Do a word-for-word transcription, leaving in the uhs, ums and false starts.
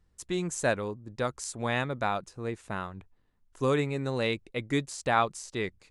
Once being settled, the ducks swam about till they found, floating in the lake, a good stout stick.